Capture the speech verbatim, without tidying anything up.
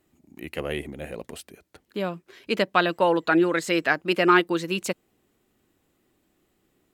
ikävä ihminen helposti. Että. Joo, itse paljon koulutan juuri siitä, että miten aikuiset itse